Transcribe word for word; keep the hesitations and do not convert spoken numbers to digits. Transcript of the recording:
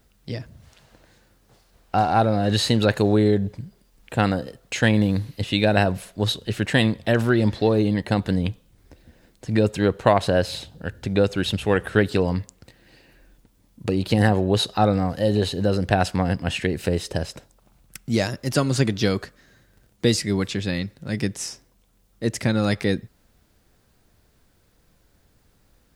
Yeah. I, I don't know. It just seems like a weird kind of training. If you got to have, if you're training every employee in your company to go through a process or to go through some sort of curriculum, but you can't have a whistle. I don't know. It just it doesn't pass my, my straight face test. Yeah, it's almost like a joke. Basically, what you're saying, like it's it's kind of like a